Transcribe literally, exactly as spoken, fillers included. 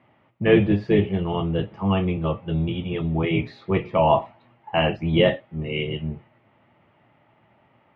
No decision on the timing of the medium wave switch-off has yet made.